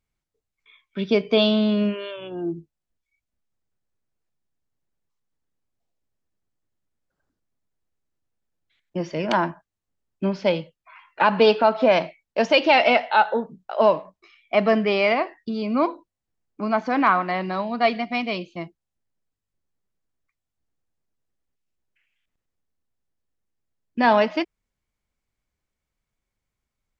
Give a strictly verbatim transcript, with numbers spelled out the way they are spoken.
Porque tem. Eu sei lá. Não sei. A B, qual que é? Eu sei que é, é, a- o, ó, é bandeira, hino, o nacional, né? Não o da independência. Não, esse